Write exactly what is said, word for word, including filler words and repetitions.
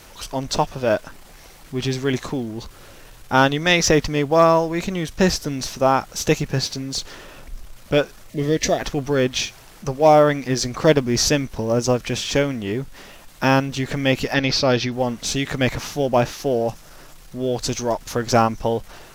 on top of it, which is really cool. And you may say to me, well, we can use pistons for that, sticky pistons, but with a retractable bridge the wiring is incredibly simple, as I've just shown you, and you can make it any size you want. So you can make a four by four water drop, for example,